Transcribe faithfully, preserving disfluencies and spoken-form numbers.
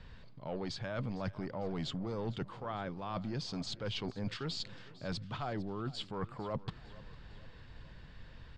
always have and likely always will, decry lobbyists and special interests as bywords for a corrupt